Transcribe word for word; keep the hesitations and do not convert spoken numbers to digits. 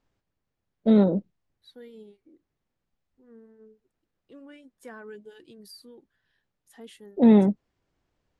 嗯所以嗯，因为家人的因素才选。嗯